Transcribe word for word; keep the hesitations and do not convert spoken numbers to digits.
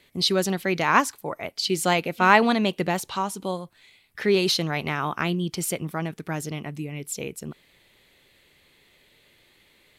And she wasn't afraid to ask for it. She's like, if I want to make the best possible creation right now, I need to sit in front of the president of the United States. And